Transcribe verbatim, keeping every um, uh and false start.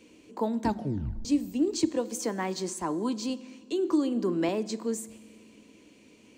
Conta com de vinte profissionais de saúde, incluindo médicos